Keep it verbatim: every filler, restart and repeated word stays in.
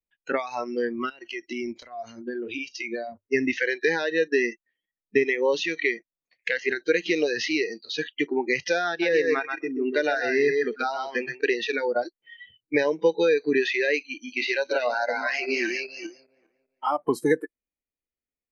trabajando en marketing, trabajando en logística y en diferentes áreas de, de negocio que, que al final tú eres quien lo decide. Entonces yo como que esta área del marketing nunca la he explotado, no tengo experiencia laboral, me da un poco de curiosidad y, y quisiera trabajar más en ella. Ah, pues fíjate,